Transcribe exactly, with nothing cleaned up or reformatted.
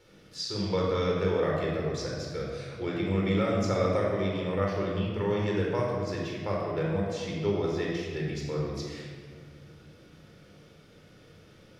Sâmbătă de o rachetă rusească. Ultimul bilanț al atacului din orașul Dnipro e de patruzeci și patru de morți și douăzeci de dispăruți.